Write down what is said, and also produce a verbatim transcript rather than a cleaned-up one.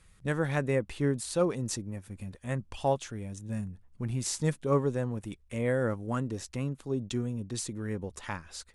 Never had they appeared so insignificant and paltry as then, when he sniffed over them with the air of one disdainfully doing a disagreeable task.